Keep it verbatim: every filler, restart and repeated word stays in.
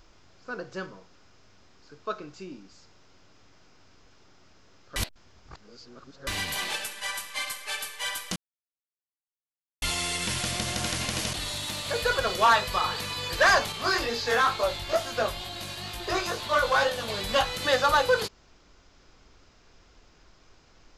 It's not a demo. It's a fucking tease. It's up in the Wi-Fi. That's really the shit I fuck. This is the biggest part wider than when nuts. Man, I'm like, what the